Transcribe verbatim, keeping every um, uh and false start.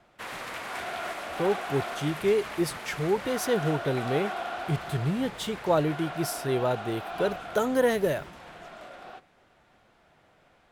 तो कोच्चि के इस छोटे से होटल में इतनी अच्छी क्वालिटी की सेवा देखकर दंग रह गया।